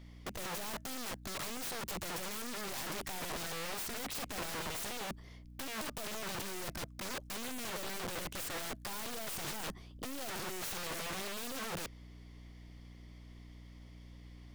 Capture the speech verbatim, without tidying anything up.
ಜಾತಿ ಮತ್ತು ಅನುಸೂಚಿತ ಜನಾಂಗೀಯ ಅಧಿಕಾರಗಳನ್ನು ಸುರಕ್ಷಿತವಾಗಿರಿಸಲು ತಿದ್ದುಪಡಿ ವಿಧೇಯಕಕ್ಕೂ ಅನುಮೋದನೆ ದೊರಕಿಸುವ ಕಾರ್ಯ ಸಹ ಈ ಅಧಿವೇಶನದಲ್ಲಿ ನಡೆಯುವುದು.